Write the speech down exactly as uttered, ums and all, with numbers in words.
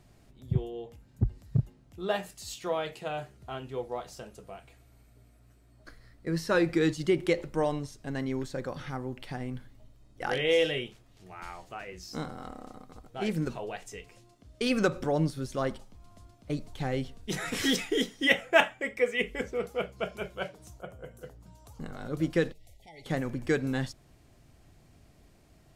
your left striker and your right centre-back. It was so good. You did get the bronze, and then you also got Harold Kane. Yikes. Really? Wow, that is, uh, that even is the, poetic. Even the bronze was like eight K. Yeah, because he was a Benevento. No, it'll be good. Harry Kane will be good in this.